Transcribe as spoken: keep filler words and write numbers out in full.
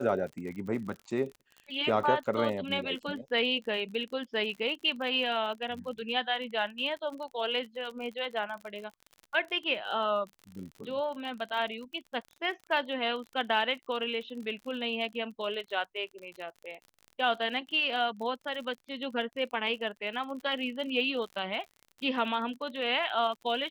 आ जाती है कि भाई बच्चे ये क्या क्या बात कर तो रहे हैं तुमने अपनी लाइफ बिल्कुल में। सही कही, बिल्कुल सही कही कि भाई अ, अगर हमको हम्म, दुनियादारी जाननी है तो हमको कॉलेज में जो है जाना पड़ेगा। बट देखिए अ, बिल्कुल। जो मैं बता रही हूँ कि सक्सेस का जो है उसका डायरेक्ट कोरिलेशन बिल्कुल नहीं है कि हम कॉलेज जाते हैं कि नहीं जाते हैं। क्या होता है ना कि अ, बहुत सारे बच्चे जो घर से पढ़ाई करते हैं ना उनका रीजन यही होता है कि हम हमको जो है कॉलेज